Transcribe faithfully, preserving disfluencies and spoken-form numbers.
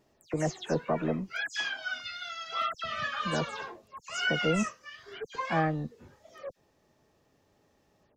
menstrual problem. Just setting and